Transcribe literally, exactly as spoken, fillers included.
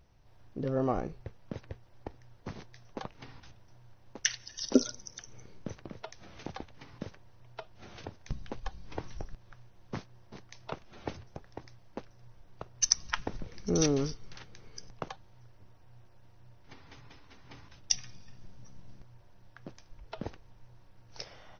Never mind. Hmm.